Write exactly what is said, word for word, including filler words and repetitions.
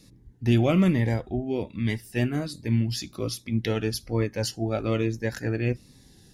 De igual manera hubo mecenas de músicos, pintores, poetas, jugadores de ajedrez.